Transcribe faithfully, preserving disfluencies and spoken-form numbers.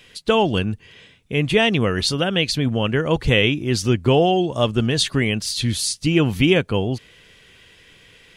stolen in January. So that makes me wonder, okay, is the goal of the miscreants to steal vehicles?